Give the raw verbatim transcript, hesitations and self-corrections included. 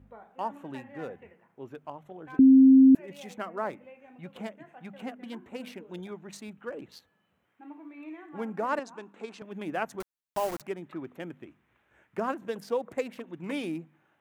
awfully good. Well, is it awful or is it? It's just not right. You can't, you can't be impatient when you have received grace. When God has been patient with me, that's what Paul was getting to with Timothy. God has been so patient with me